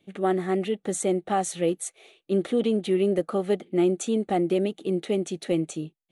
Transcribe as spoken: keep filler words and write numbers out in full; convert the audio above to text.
one hundred percent pass rates, including during the COVID nineteen pandemic in twenty twenty.